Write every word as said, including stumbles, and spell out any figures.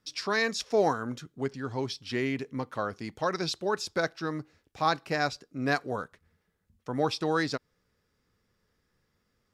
Transformed with your host, Jade McCarthy, part of the Sports Spectrum Podcast Network. For more stories